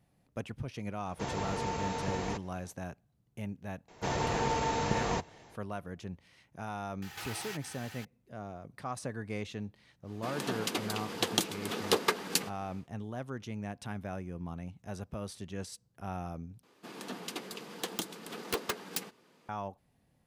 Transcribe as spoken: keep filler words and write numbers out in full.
but you're pushing it off, which allows you then to utilize that in that uh, for leverage. And um, to a certain extent, I think uh, cost segregation, the larger amount of depreciation, um, and leveraging that time value of money, as opposed to just um, how